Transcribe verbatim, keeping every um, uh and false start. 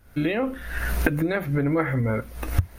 Ali d Naf Ben Muḥemmed.